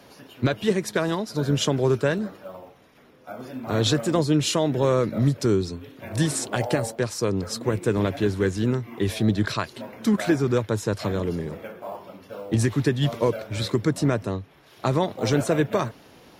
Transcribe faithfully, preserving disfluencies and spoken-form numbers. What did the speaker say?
Ma pire expérience dans une chambre d'hôtel, euh, j'étais dans une chambre miteuse. dix à quinze personnes squattaient dans la pièce voisine et fumaient du crack. Toutes les odeurs passaient à travers le mur. Ils écoutaient du hip-hop jusqu'au petit matin. Avant, je ne savais pas